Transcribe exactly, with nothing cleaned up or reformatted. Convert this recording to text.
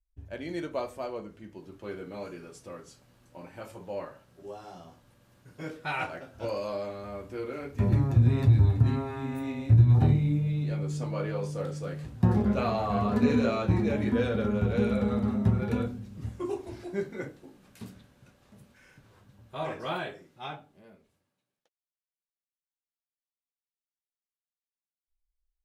And you need about five other people to play the melody that starts on half a bar. Wow. Like, uh, and then somebody else starts like, da, da, da, da, da, da, da, da. All right. I